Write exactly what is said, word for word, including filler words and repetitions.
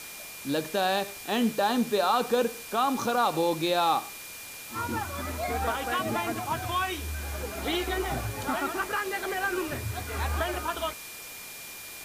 लगता है and time पे आकर काम खराब हो गया।